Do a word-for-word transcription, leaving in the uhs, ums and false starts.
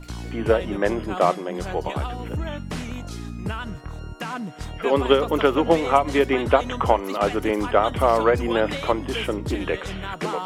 dieser immensen Datenmenge vorbereitet sind. Für unsere Untersuchung haben wir den DATCON, also den Data Readiness Condition Index, genutzt.